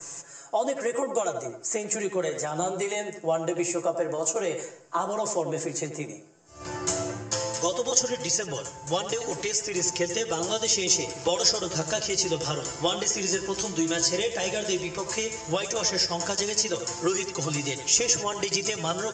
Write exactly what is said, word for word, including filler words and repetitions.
অনেক রেকর্ড গড়ার দিন, সেঞ্চুরি করে জানান দিলেন ওয়ানডে বিশ্বকাপের বছরে আবারও ফর্মে ফিরছেন তিনি। গত বছরের ডিসেম্বর ওয়ানডে ও টেস্ট সিরিজ খেলতে বাংলাদেশে এসে বড়সড় ধাক্কা খেয়েছিল ভারত। ওয়ানডে সিরিজের প্রথম দুই ম্যাচ হেরে টাইগারদের বিপক্ষে হোয়াইট ওয়াশের সংখ্যা জেগেছিল রোহিত কোহলিদের। শেষ ওয়ানডে জিতে মান